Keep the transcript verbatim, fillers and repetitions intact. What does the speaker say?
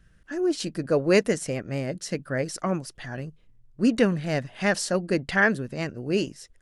"I wish you could go with us, Aunt Madge," said Grace, almost pouting. "We don't have half so good times with Aunt Louise."